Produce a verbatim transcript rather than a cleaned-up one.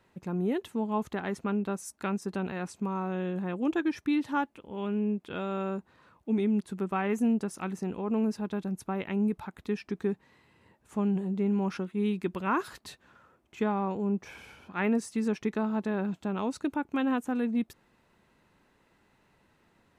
reklamiert, worauf der Eismann das Ganze dann erstmal heruntergespielt hat und äh, um ihm zu beweisen, dass alles in Ordnung ist, hat er dann zwei eingepackte Stücke von den Mancherie gebracht. Tja, und eines dieser Stücke hat er dann ausgepackt, mein Herz allerliebst.